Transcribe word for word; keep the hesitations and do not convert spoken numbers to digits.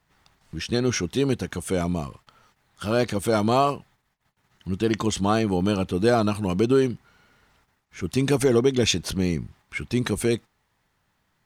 ושנינו שותים את הקפה המר. אחרי הקפה המר, הוא נותן לי כוס מים ואומר, אתה יודע, אנחנו הבדואים, שותים קפה לא בגלל שצמאים, שותים קפה